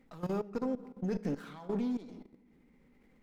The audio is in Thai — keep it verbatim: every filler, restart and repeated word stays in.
เออก็ต้องนึกถึงเขาดิ